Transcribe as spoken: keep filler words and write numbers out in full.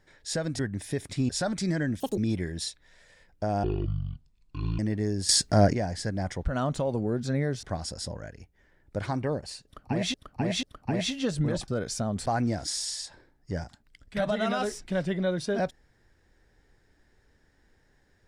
seven hundred fifteen, seventeen hundred fifty meters. Uh, and it is, uh, yeah, I said natural. Pronounce all the words in here. Process already. But Honduras. We, I, should, I, we, should, I, we should just well, miss that it sounds. Bañas. Yeah. Can I, take another, can I take another sip?